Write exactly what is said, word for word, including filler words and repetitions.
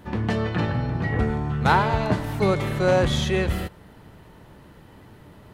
My foot first shift